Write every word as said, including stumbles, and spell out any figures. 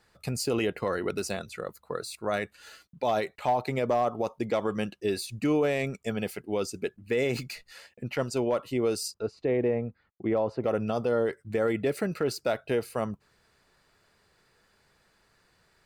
conciliatory with his answer, of course, right? By talking about what the government is doing, even if it was a bit vague in terms of what he was uh, stating. We also got another very different perspective from